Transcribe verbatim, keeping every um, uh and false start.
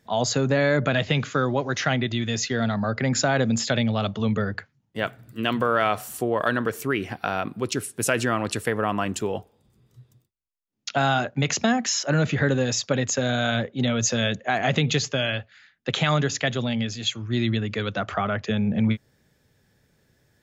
also there. But I think for what we're trying to do this year on our marketing side, I've been studying a lot of Bloomberg. Yep. Number uh, four or number three. Um, what's your besides your own? What's your favorite online tool? Uh, Mixmax. I don't know if you heard of this, but it's a you know it's a I, I think just the the calendar scheduling is just really really good with that product, and and we